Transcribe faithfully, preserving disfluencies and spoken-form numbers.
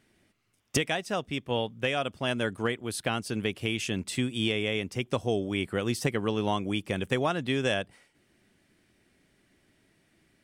Dick, I tell people they ought to plan their great Wisconsin vacation to E A A and take the whole week, or at least take a really long weekend. If they want to do that,